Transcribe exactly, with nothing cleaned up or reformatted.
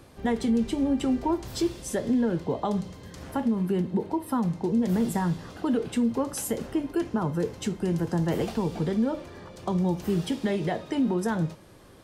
Đài truyền hình Trung ương Trung Quốc trích dẫn lời của ông. Phát ngôn viên Bộ Quốc phòng cũng nhận mạnh rằng quân đội Trung Quốc sẽ kiên quyết bảo vệ chủ quyền và toàn vẹn lãnh thổ của đất nước. Ông Ngô Kim trước đây đã tuyên bố rằng